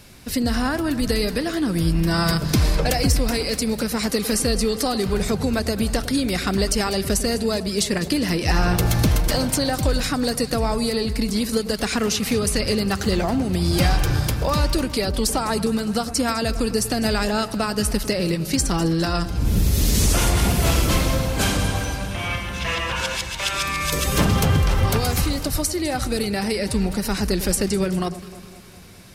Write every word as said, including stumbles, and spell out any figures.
في النهار والبداية بالعناوين. رئيس هيئة مكافحة الفساد يطالب الحكومة بتقييم حملتها على الفساد وبإشراك الهيئة. انطلاق الحملة التوعوية للكريديف ضد التحرش في وسائل النقل العمومي. وتركيا تصعد من ضغطها على كردستان العراق بعد استفتاء الانفصال. وفي تفاصيل أخبارنا، هيئة مكافحة الفساد والمنظمة